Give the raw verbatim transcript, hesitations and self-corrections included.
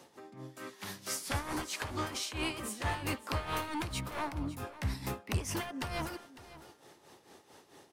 Сонечко блищить за віконечком після довгих